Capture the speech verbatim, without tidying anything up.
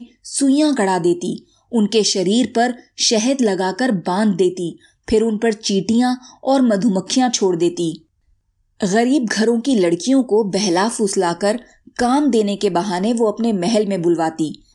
سوئیاں گڑا دیتی، ان کے شریر پر شہد لگا کر باندھ دیتی، پھر ان پر چیٹیاں اور مدھو مکھیاں چھوڑ دیتی۔ غریب گھروں کی لڑکیوں کو بہلا پھسلا کر کام دینے کے بہانے وہ اپنے محل میں بلواتی،